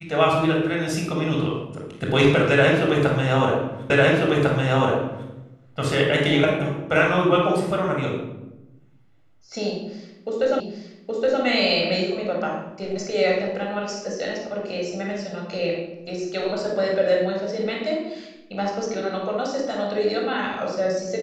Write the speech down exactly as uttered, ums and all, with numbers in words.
y te vas a subir al tren en cinco minutos. Te podéis perder a eso, puedes estar media hora. Perder a eso, puedes estar media hora. Entonces hay que llegar temprano, igual como si fuera un avión. Sí, justo eso, justo eso me, me dijo mi papá. Tienes que llegar temprano a las estaciones porque sí me mencionó que es que uno se puede perder muy fácilmente y más pues que uno no conoce, está en otro idioma, o sea, sí se